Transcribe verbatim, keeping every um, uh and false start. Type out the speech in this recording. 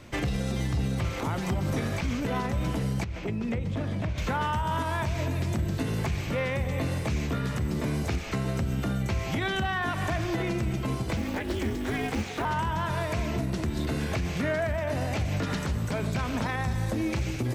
I'm walking through life in nature's disguise. Yeah. You laugh at me and you criticize. Yeah. 'Cause I'm happy